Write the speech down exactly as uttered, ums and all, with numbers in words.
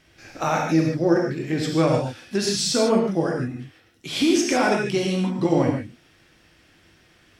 uh, important as well. This is so important. He's got a game going.